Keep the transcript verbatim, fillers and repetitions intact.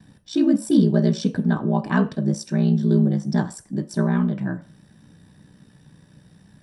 She would see whether she could not walk out of the strange luminous dusk that surrounded her.